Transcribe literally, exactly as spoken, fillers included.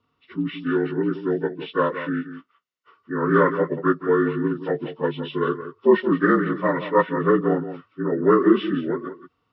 two steals, really filled up the stat sheet. You know, he had a couple big plays, he really felt his presence today. First for his game, you're kind of scratching your head going, you know, where is he? What,